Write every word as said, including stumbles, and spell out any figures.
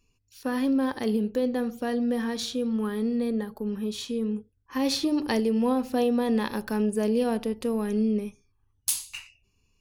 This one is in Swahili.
Fahima alimpenda mfalme Hashim wa nne na kumheshimu. Hashim alimwoa Fahima na akamzalia watoto wanne.